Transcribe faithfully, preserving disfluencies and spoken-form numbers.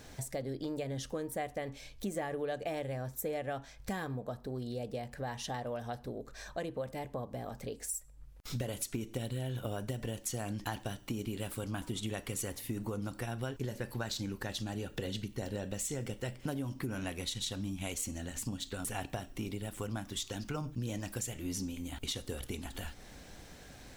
A ingyenes koncerten kizárólag erre a célra támogatói jegyek vásárolhatók. A riporter Pap Beatrix. Berec Péterrel, a Debrecen Árpád téri református gyülekezet főgondnokával, illetve Kovácsnyi Lukács Mária presbiterrel beszélgetek. Nagyon különleges esemény helyszíne lesz most az Árpád téri református templom. Mi ennek az előzménye és a története?